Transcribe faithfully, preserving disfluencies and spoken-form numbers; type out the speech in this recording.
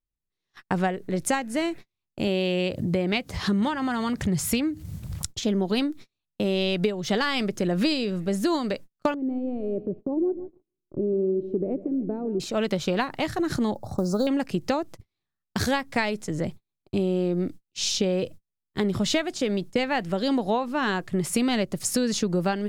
אבל לצד זה, באמת המון המון המון כנסים של מורים בירושלים, בתל אביב, בזום, בכל מיני פלטפורמות, שבעצם באו לשאול את השאלה, איך אנחנו חוזרים לכיתות אחרי הקיץ הזה, שאני חושבת שמטבע הדברים, רוב הכנסים האלה תפסו איזשהו גוון